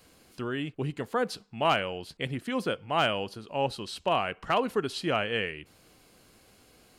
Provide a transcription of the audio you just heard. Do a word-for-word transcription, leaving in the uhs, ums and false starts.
Three, well, he confronts Miles, and he feels that Miles is also a spy, probably for the C I A.